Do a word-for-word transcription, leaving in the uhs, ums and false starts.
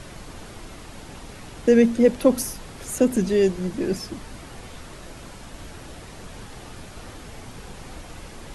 Demek ki hep tok satıcıya gidiyorsun.